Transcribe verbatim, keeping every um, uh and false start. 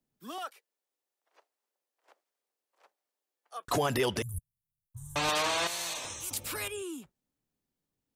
Look! Quandale. It's pretty!